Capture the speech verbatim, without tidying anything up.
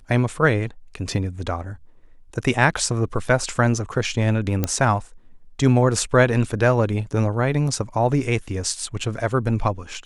I am afraid, continued the daughter, that the acts of the professed friends of Christianity in the South do more to spread infidelity than the writings of all the atheists which have ever been published.